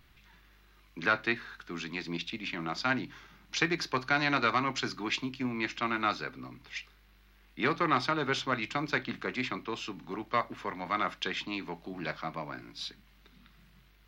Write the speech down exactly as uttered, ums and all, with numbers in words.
Dla tych, którzy nie zmieścili się na sali, przebieg spotkania nadawano przez głośniki umieszczone na zewnątrz. I oto na salę weszła licząca kilkadziesiąt osób grupa uformowana wcześniej wokół Lecha Wałęsy.